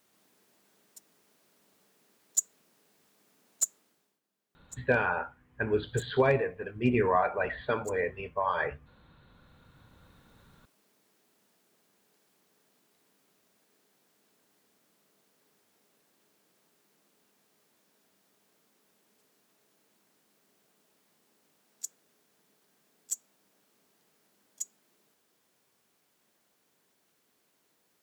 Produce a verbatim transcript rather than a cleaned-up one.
Star and was persuaded that a meteorite lay somewhere nearby.